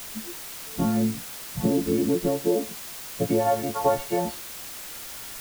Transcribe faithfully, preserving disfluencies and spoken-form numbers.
Maybe we can see if you have any questions.